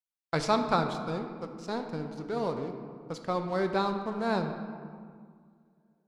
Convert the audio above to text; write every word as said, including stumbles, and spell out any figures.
I sometimes think that Santa Invisibility has come way down from them.